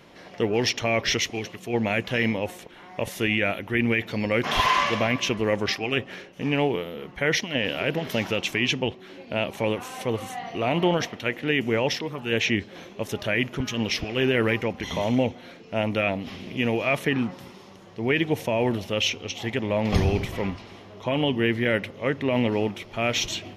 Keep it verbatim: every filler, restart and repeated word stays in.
There was talks, I suppose, before my time of of the uh, Greenway coming out the banks of the River Swilly, and you know, uh, personally, I don't think that's feasible uh, for the for the landowners particularly. We also have the issue of the tide comes in the Swilly there right up to Cornwall, and um, you know, I feel the way to go forward with this is to take it along the road from Cornwall Graveyard out along the road past